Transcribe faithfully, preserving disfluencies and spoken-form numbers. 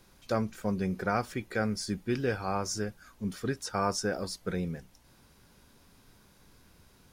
Stammt von den Grafikern Sibylle Haase und Fritz Haase aus Bremen.